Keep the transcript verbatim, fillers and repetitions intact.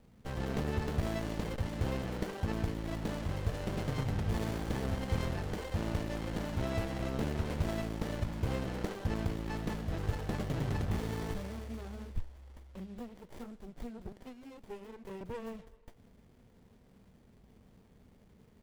Something to believe in, baby.